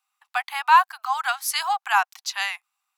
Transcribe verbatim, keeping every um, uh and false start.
पठेबाक गौरव सेहो प्राप्त छै।